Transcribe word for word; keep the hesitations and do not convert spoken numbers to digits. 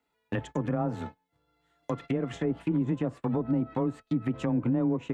Lecz od razu, od pierwszej chwili życia swobodnej Polski wyciągnęło się